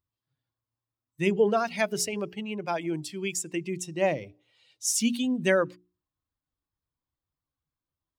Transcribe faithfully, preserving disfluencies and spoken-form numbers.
They will not have the same opinion about you in two weeks that they do today. Seeking their